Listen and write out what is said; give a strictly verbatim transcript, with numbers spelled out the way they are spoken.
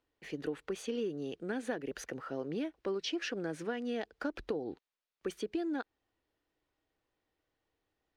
федеров поселений на Загребском холме, получившем название Каптол. Постепенно